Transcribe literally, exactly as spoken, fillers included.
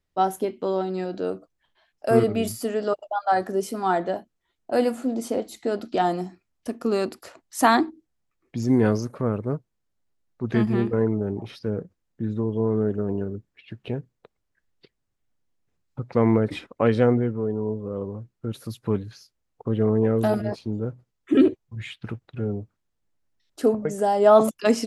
Basketbol oynuyorduk. Hı Öyle bir hı. sürü Lorient'li arkadaşım vardı. Öyle full dışarı çıkıyorduk yani. Takılıyorduk. Sen? Bizim yazlık vardı. Bu Hı dediğin hı. aynıların işte biz de o zaman öyle oynuyorduk küçükken. Saklambaç. Ajan diye bir oyunumuz vardı. Hırsız polis. Kocaman yazlığın Evet. içinde koşturup duruyorduk. Çok Ama güzel. Yazlık aşırı